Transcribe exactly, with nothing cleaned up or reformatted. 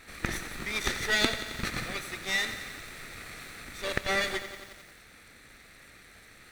Beef strut, once again. So far, we